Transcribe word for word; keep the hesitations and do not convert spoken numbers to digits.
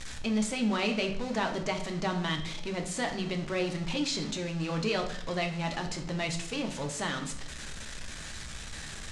In the same way, they pulled out the deaf and dumb man, who had certainly been brave and patient during the ordeal, although he had uttered the most fearful sounds.